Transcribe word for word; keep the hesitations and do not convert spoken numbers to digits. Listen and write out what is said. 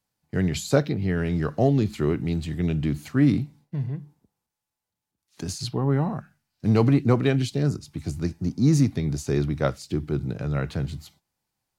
You're in your second hearing, you're only through it, means you're going to do three. Mm-hmm. This is where we are. And nobody nobody understands this because the, the easy thing to say is we got stupid and, and our attention's